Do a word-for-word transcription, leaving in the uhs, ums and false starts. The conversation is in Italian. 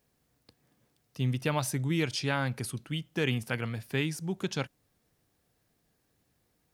Ti invitiamo a seguirci anche su Twitter, Instagram e Facebook, cercando